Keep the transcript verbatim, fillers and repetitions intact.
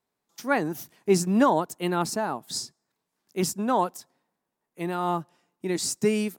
strength is not in ourselves. It's not in our, you know, Steve